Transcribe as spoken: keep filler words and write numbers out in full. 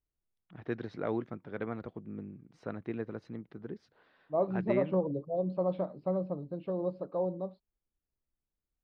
هتدرس الاول، فانت غالبا هتاخد من سنتين لثلاث سنين بتدرس. أنا قصدي سنة بعدين شغل، فاهم؟ سنة ش... سنة سنتين شغل بس أكون نفسي.